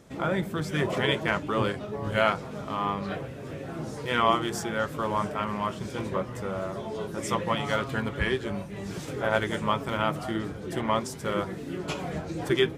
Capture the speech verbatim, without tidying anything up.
I think first day of training camp, really. Yeah. Um, you know, obviously there for a long time in Washington, but uh, at some point you got to turn the page, and I had a good month and a half, two two months to to get